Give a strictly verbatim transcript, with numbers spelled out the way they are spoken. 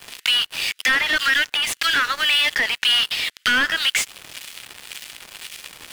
దానిలో మరో tea spoon ఆవు నెయ్యి కలిపి బాగా మిక్స్